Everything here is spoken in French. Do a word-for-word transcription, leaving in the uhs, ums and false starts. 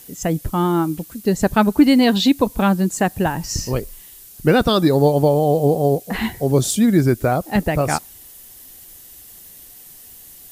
ça y prend beaucoup de, ça prend beaucoup d'énergie pour prendre une, sa place. Oui. Mais là, attendez, on va, on va, on, on, on va suivre les étapes. Ah, d'accord. Parce...